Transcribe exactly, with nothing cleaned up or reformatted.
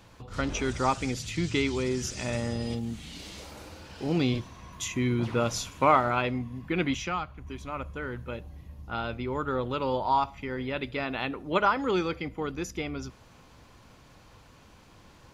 Cruncher dropping his two gateways and only two thus far. I'm going to be shocked if there's not a third, but uh, the order a little off here yet again. And what I'm really looking for this game is